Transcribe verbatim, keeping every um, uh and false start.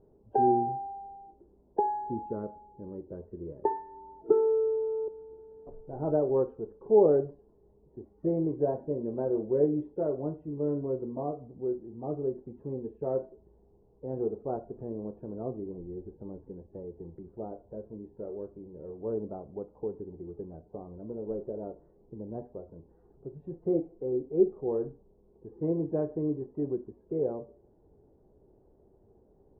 G, G sharp, and right back to the A. Now how that works with chords, it's the same exact thing. No matter where you start, once you learn where, the mod, where it modulates between the sharps and or the flats, depending on what terminology you're going to use. If someone's going to say it's in B flat, that's when you start working or worrying about what chords are going to be within that song. And I'm going to write that out in the next lesson. But let's just take a A chord, the same exact thing we just did with the scale,